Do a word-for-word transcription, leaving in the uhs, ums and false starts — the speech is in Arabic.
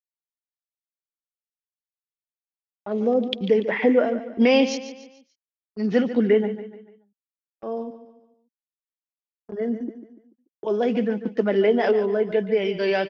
الله! ده يبقى حلو أوي، ماشي. ننزله كلنا. آه. وننزل والله جدًا، أنا كنت ملّانة أوي والله بجد يعني ضيّعتِ